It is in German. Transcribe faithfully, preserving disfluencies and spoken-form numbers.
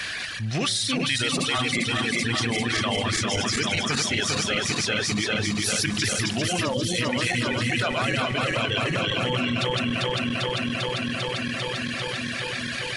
Wussten Sie, dass das Bewohner und Mitarbeiter und